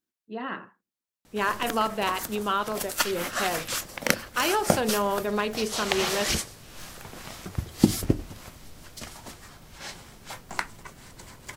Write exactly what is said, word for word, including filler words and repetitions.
Yeah. Yeah, I love that. You modeled it for your kids. I also know there might be some of you listening.